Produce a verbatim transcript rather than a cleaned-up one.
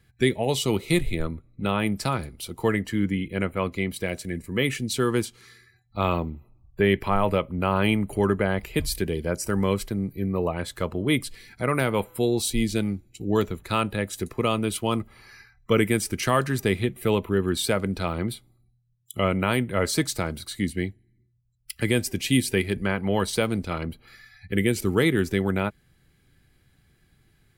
They also hit him nine times. According to the N F L Game Stats and Information Service, um, they piled up nine quarterback hits today. That's their most in, in the last couple weeks. I don't have a full season worth of context to put on this one, but against the Chargers, they hit Phillip Rivers seven times, uh, nine, uh, six times, excuse me. Against the Chiefs, they hit Matt Moore seven times, and against the Raiders, they were not